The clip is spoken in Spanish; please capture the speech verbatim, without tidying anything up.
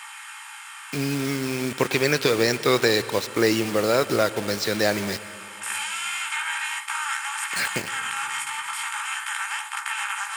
Mm, porque viene tu evento de cosplaying, ¿verdad? La convención de anime.